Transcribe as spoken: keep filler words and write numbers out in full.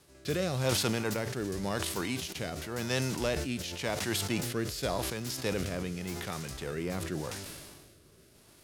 Today I'll have some introductory remarks for each chapter and then let each chapter speak for itself instead of having any commentary afterward.